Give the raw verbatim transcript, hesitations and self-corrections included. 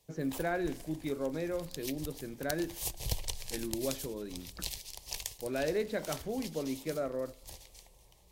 central, el Cuti Romero. Segundo central, el uruguayo Godín. Por la derecha, Cafú, y por la izquierda, Roberto.